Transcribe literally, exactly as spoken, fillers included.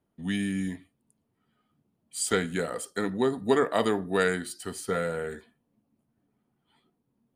we say yes. And what what are other ways to say